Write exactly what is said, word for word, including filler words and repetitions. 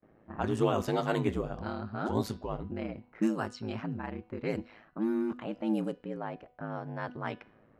아주 좋아요. 생각하는 게 좋아요. Uh-huh. 좋은 습관. 네, 그 와중에 한 말들은 um, I think it would be like uh, not like